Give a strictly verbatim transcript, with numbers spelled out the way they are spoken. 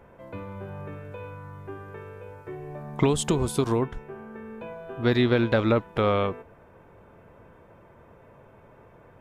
Close to Hosur Road, very well developed uh,